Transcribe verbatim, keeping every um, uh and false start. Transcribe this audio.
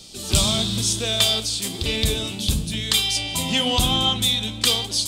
The darkness that you introduce, you want me to go